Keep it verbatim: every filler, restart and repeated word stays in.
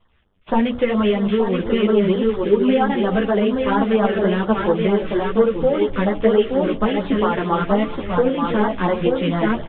சனிக்கிழமை அன்று ஒரு பேருந்தில் உண்மையான நபர்களை பார்வையாளர்களாக கொண்டு ஒரு போலி கடத்தலை ஒரு பயிற்சி பாடமாக போலீசார் அரங்கேற்றினார்.